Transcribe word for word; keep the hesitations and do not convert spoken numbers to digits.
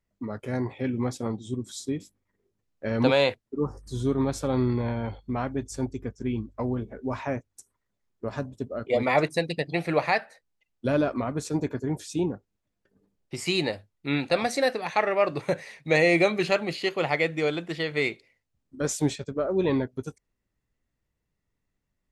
مكان حلو مثلا تزوره في الصيف. آه، ممكن تمام. تروح تزور مثلا آه، معابد سانت كاترين أو الواحات. الواحات بتبقى يعني كويس. معابد سانت كاترين في الواحات؟ لا لا، معابد سانت كاترين في سينا. في سينا؟ امم طب ما سينا تبقى حر برضه. ما هي جنب شرم الشيخ والحاجات دي، ولا انت شايف ايه؟ بس مش هتبقى قوي لأنك بتطلع